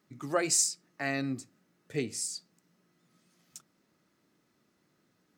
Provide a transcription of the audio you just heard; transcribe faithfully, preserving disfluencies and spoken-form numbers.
grace and peace.